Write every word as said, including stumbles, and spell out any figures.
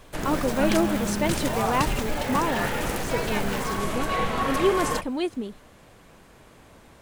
I'll go right over to Spencerville after it tomorrow, said Aunt Rosalita, and you must come with me.